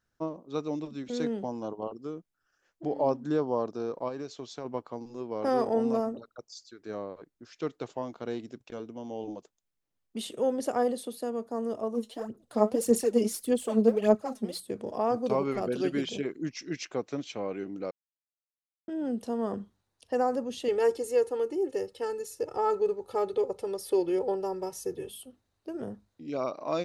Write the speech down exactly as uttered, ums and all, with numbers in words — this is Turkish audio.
zaten onda da yüksek Hmm. puanlar vardı. Bu Hmm. adliye vardı, Aile Sosyal Bakanlığı Ha, vardı. Onlar ondan. mülakat istiyordu ya. Üç dört defa Ankara'ya gidip geldim ama olmadı. Bir şey, o mesela Aile Sosyal Bakanlığı alırken K P S S'de istiyor, sonra da mülakat mı istiyor bu? A grubu Tabii kadro belli bir gibi. şey üç üç katını çağırıyor mülakat. Hmm, tamam. Herhalde bu şey merkezi atama değil de kendisi A grubu kadro ataması oluyor. Ondan bahsediyorsun. Değil mi? Ya